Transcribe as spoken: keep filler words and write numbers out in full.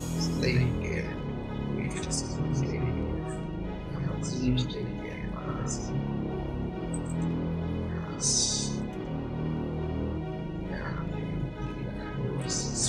Stake which stake Muslim stake Yes. Yes.